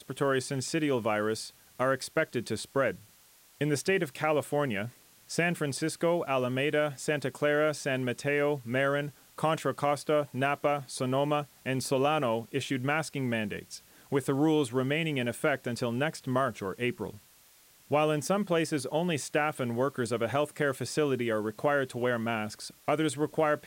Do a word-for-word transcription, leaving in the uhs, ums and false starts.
respiratory syncytial virus are expected to spread. In the state of California, San Francisco, Alameda, Santa Clara, San Mateo, Marin, Contra Costa, Napa, Sonoma, and Solano issued masking mandates, with the rules remaining in effect until next March or April. While in some places only staff and workers of a healthcare facility are required to wear masks, others require